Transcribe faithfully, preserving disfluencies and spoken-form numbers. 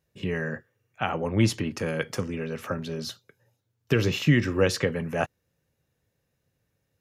here uh, when we speak to, to leaders at firms is there's a huge risk of investment